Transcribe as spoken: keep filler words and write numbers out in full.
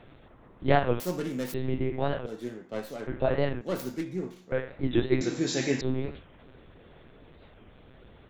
Yeah, somebody messaged me, they want an urgent reply, so I reply them. What's the big deal? Right? It just takes a few seconds only.